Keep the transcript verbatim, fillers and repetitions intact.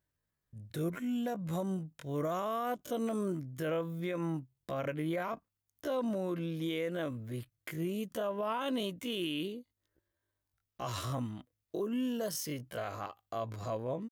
दुर्लभं पुरातनं द्रव्यं पर्याप्तमूल्येन विक्रीतवान् इति अहम् उल्लसितः अभवम्।